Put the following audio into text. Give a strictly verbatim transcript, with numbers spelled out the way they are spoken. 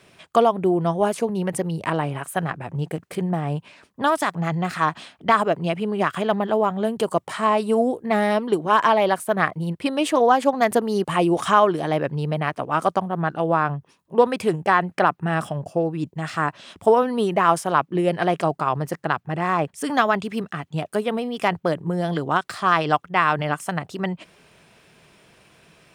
ก็ลองดูเนาะว่าช่วงนี้มันจะมีอะไรลักษณะแบบนี้เกิดขึ้นไหมนอกจากนั้นนะคะดาวแบบนี้พี่อยากให้เรามาระวังเรื่องเกี่ยวกับพายุน้ำหรือว่าอะไรลักษณะนี้พี่ไม่ชัวร์ว่าช่วงนั้นจะมีพายุเข้าหรืออะไรแบบนี้ไหมนะแต่ว่าก็ต้องระมัดระวังรวมไปถึงการกลับมาของโควิดนะคะเพราะว่ามันมีดาวสลับเรือนอะไรเก่าๆมันจะกลับมาได้ซึ่งณวันที่พิมพ์อัดเนี่ยก็ยังไม่มีการเปิดเมืองหรือว่าคลายล็อกดาวน์ในลักษณะที่มัน